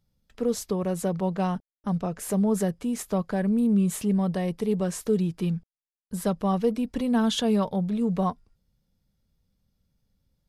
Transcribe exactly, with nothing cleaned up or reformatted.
prostora za Boga, ampak samo za tisto, kar mi mislimo, da je treba storiti. Zapovedi prinašajo obljubo.